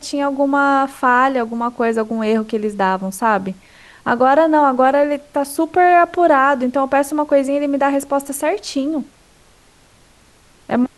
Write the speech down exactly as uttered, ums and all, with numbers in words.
tinha alguma falha, alguma coisa, algum erro que eles davam, sabe? Agora não, agora ele tá super apurado, então eu peço uma coisinha e ele me dá a resposta certinho. É